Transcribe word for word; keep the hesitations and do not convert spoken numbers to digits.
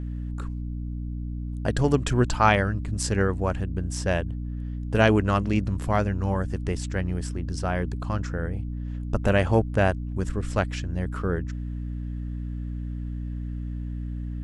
I told them to retire and consider of what had been said, that I would not lead them farther north if they strenuously desired the contrary, but that I hoped that, with reflection, their courage